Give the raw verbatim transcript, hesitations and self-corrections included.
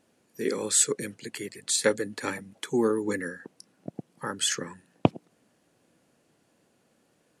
They also implicated seven-time Tour winner Armstrong.